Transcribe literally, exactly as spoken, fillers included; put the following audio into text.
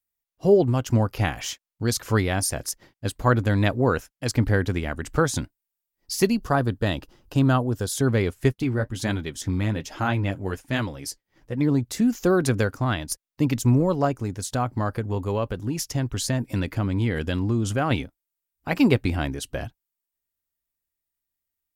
hold much more cash, risk-free assets, as part of their net worth as compared to the average person. Citi Private Bank came out with a survey of fifty representatives who manage high net worth families that nearly two-thirds of their clients think it's more likely the stock market will go up at least ten percent in the coming year than lose value. I can get behind this bet.